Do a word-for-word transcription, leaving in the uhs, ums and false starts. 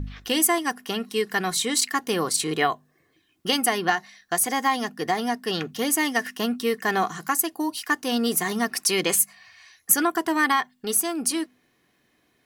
経済学研究科の修士課程を修了。現在は早稲田大学大学院経済学研究科の博士後期課程に在学中です。その傍らにせんじゅう